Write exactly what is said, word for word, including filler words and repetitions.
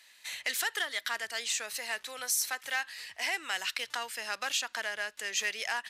الفترة اللي قاعدة تعيش فيها تونس فترة هامة الحقيقة وفيها برشا قرارات جريئة